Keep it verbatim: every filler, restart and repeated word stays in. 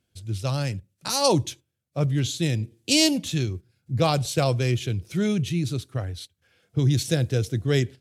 design out of your sin into God's salvation through Jesus Christ, who he sent as the great